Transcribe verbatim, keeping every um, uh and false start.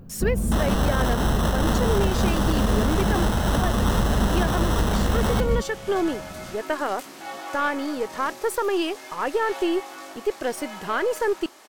Swiss रैल्यानं पञ्चनिमेषैः विलम्बितम् अभवत् इति अहं विश्वसितुं न शक्नोमि, यतः तानि यथार्थसमये आयान्ति इति प्रसिद्धानि सन्ति।